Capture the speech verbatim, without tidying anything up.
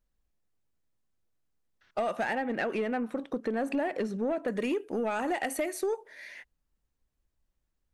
اه فانا من أو... يعني انا المفروض كنت نازله اسبوع تدريب وعلى اساسه